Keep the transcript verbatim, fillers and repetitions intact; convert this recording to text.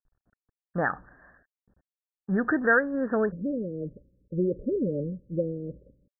Now, you could very easily have the opinion that